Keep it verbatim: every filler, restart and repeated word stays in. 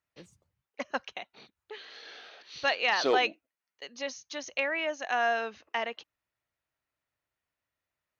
Is Okay. But yeah, So like, just just areas of etiquette